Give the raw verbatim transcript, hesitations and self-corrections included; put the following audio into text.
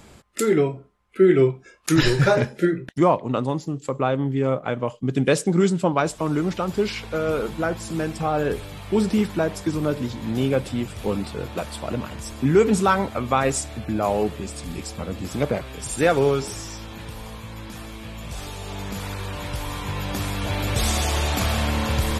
Bülow, Bülow, Bülow, Bülow. Ja, und ansonsten verbleiben wir einfach mit den besten Grüßen vom Weißblauen Löwenstammtisch. Äh, bleibt's mental positiv, bleibt's gesundheitlich negativ und äh, bleibt's vor allem eins. Löwenslang, weiß-blau, bis zum nächsten Mal beim Giesinger Bergfest. Servus!